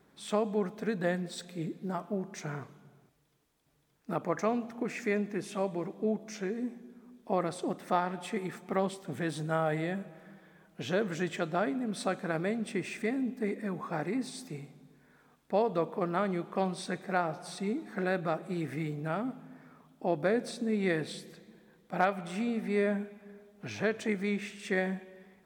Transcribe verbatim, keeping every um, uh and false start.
Sobór Trydencki naucza. Na początku święty Sobór uczy oraz otwarcie i wprost wyznaje, że w życiodajnym sakramencie świętej Eucharystii po dokonaniu konsekracji chleba i wina obecny jest prawdziwie, rzeczywiście